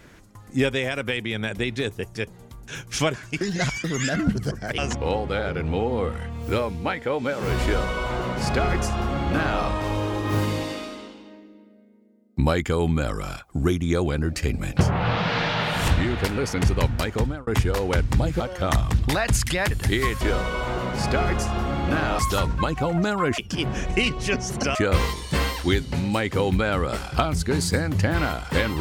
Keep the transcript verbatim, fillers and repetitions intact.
Yeah, they had a baby in that. They did. They did. Funny. I remember that. All that and more. The Mike O'Mara Show starts now. Mike O'Mara, Radio Entertainment. You can listen to the Mike O'Mara Show at mike dot com. Let's get it. It starts now. It's the Mike O'Mara Show. He just Show with Mike O'Mara, Oscar Santana, and